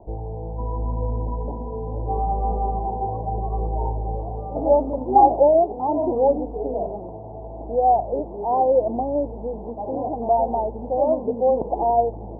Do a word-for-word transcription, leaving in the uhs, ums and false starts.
My own anti-war decision. Yeah, if I made this decision by myself because I